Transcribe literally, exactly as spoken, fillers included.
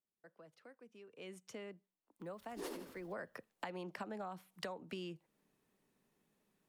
work with to work with you is to, no offense, do free work. I mean, coming off, don't be